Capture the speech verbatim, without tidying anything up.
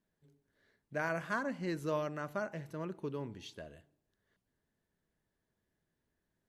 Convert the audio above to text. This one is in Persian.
در هر هزار نفر احتمال کدوم بیشتره؟